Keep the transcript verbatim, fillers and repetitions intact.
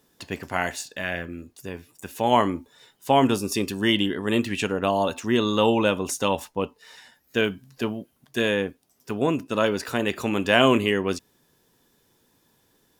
to pick apart. Um, the the form form doesn't seem to really run into each other at all. It's real low level stuff. But the the the the one that I was kind of coming down here was